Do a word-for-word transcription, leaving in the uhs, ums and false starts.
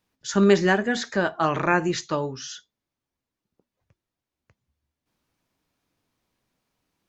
Són més llargues que els radis tous.